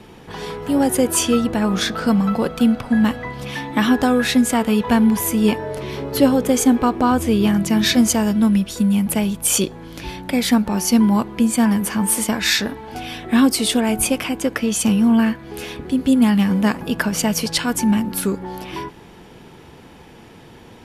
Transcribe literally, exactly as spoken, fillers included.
另外再切一百五十克芒果丁铺满，然后倒入剩下的一半慕斯液，最后再像包包子一样将剩下的糯米皮粘在一起，盖上保鲜膜，冰箱冷藏四小时，然后取出来切开就可以享用啦。冰冰凉凉的，一口下去超级满足。